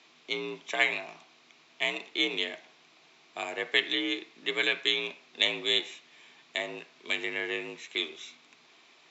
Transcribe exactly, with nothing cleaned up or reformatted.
in China and India are rapidly developing language and engineering skills.